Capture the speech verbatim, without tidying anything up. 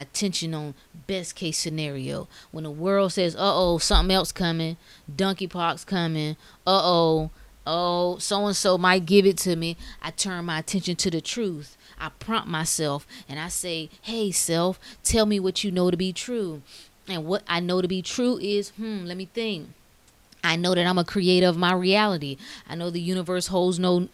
attention on best case scenario. When the world says, uh-oh, something else coming, donkeypox coming, uh-oh, oh, so-and-so might give it to me, I turn my attention to the truth. I prompt myself and I say, hey, self, tell me what you know to be true. And what I know to be true is, hmm, let me think. I know that I'm a creator of my reality. I know the universe holds no